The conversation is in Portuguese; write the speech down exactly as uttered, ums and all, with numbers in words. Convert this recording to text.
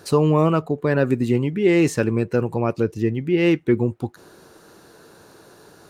Passou um ano acompanhando a vida de N B A, se alimentando como atleta de N B A, pegou um pouco